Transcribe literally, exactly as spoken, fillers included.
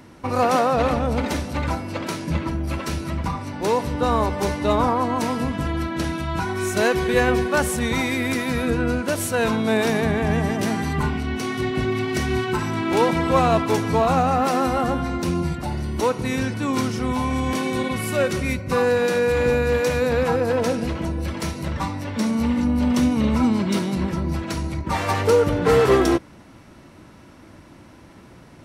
Pourtant, pourtant, c'est bien facile de s'aimer. Pourquoi, pourquoi faut-il toujours se quitter?